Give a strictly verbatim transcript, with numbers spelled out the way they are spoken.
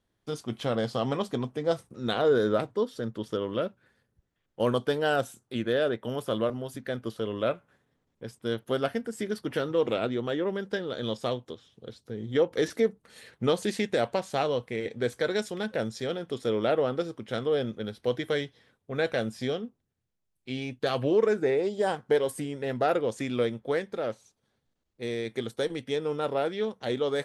escuchar eso, a menos que no tengas nada de datos en tu celular o no tengas idea de cómo salvar música en tu celular. Este, pues la gente sigue escuchando radio, mayormente en, la- en los autos. Este, yo, es que no sé si te ha pasado que descargas una canción en tu celular o andas escuchando en, en Spotify una canción y te aburres de ella, pero sin embargo, si lo encuentras eh, que lo está emitiendo una radio, ahí lo